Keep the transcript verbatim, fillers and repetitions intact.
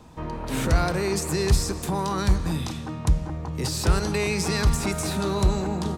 Friday's disappointment, yeah, Sunday's empty too.